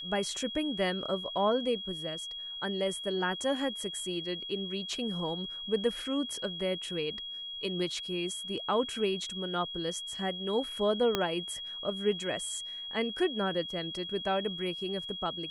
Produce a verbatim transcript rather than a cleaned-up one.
by stripping them of all they possessed, unless the latter had succeeded in reaching home with the fruits of their trade, in which case the outraged monopolists had no further rights of redress and could not attempt it without a breaking of the public